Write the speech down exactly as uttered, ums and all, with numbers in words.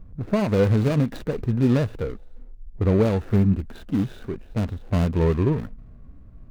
The father has unexpectedly left Oak, with a well-framed excuse which satisfied Lord Loring.